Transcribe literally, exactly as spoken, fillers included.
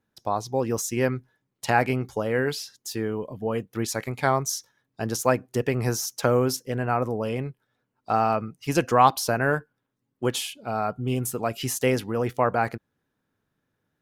possible. You'll see him tagging players to avoid three second counts and just like dipping his toes in and out of the lane. Um, he's a drop center, which uh, means that like he stays really far back.